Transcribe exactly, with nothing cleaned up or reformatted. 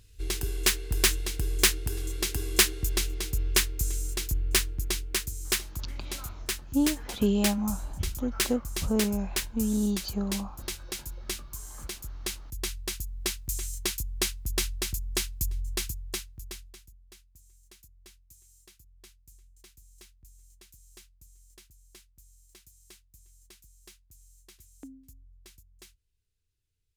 Ефремов ДТП видео.